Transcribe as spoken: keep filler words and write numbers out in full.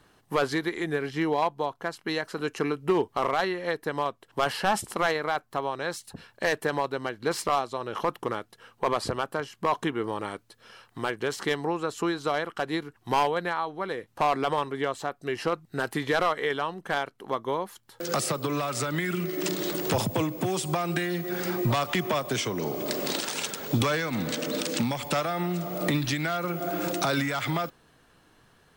وزیر انرژی و آب با کسب صد و چهل و دو رأی اعتماد و شصت رأی رد توانست اعتماد مجلس را از آن خود کند و به سمتش باقی بماند. مجلس که امروز از سوی ظاهر قدیر معاون اول پارلمان ریاست میشد نتیجه را اعلام کرد و گفت اسدالله ضمیر په خپل پوست باندې باقی پاتې شولو. دویم محترم انجینر علی احمد